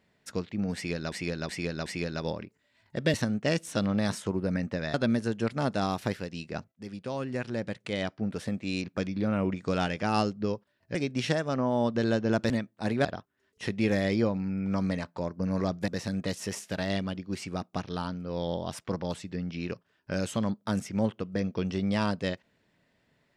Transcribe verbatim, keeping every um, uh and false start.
ascolti musica e la musica e la musica e la musica e lavori. Ebbene, santezza non è assolutamente vera. A mezza giornata fai fatica, devi toglierle perché appunto senti il padiglione auricolare caldo, che dicevano del, della pena arriverà. Cioè dire io non me ne accorgo, non lo avverte pesantezza estrema di cui si va parlando a sproposito in giro. Eh, sono anzi molto ben congegnate.